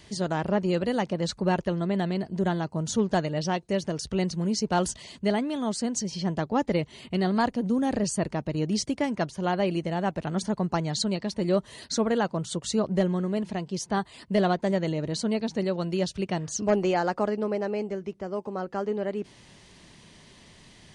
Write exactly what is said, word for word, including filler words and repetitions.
L'emissora Ràdio Ebre, la que ha descobert el nomenament durant la consulta de les actes dels plens municipals de l'any mil nou-cents seixanta-quatre, en el marc d'una recerca periodística encapçalada i liderada per la nostra companya Sònia Castelló sobre la construcció del monument franquista de la Batalla de l'Ebre. Sònia Castelló, bon dia, explica'ns. Bon dia. L'acord de nomenament del dictador com a alcalde honorari